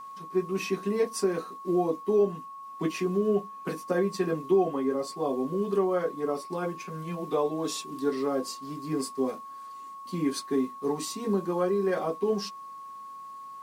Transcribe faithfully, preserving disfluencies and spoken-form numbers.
В предыдущих лекциях о том, почему представителям дома Ярослава Мудрого, Ярославичам, не удалось удержать единство Киевской Руси, мы говорили о том, что